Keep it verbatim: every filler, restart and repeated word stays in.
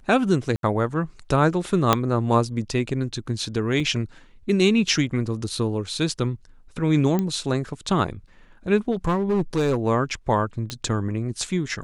Evidently, however, tidal phenomena must be taken into consideration in any treatment of the solar system through enormous length of time, and it will probably play a large part in determining its future.